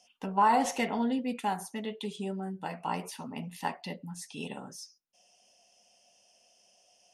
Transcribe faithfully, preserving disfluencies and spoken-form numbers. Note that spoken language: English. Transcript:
The virus can only be transmitted to humans by bites from infected mosquitoes.